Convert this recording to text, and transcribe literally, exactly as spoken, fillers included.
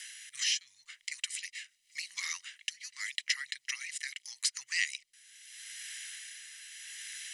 No, so beautifully. Meanwhile, do you mind trying to drive that ox away?